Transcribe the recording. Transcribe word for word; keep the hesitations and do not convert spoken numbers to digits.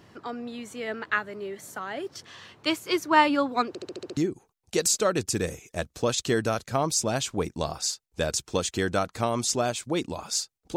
on Museum Avenue side. This is where you'll want you. Get started today at plushcare.com slash weight loss. That's plushcare.com slash weight loss.